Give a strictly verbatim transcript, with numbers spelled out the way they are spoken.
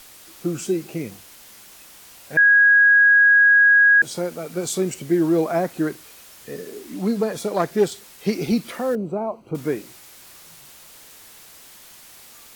who seek Him. And that, that seems to be real accurate. We might say it like this, He, he turns out to be